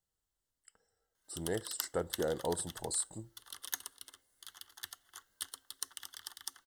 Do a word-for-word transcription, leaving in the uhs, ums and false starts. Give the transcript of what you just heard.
Zunächst stand hier ein Außenposten.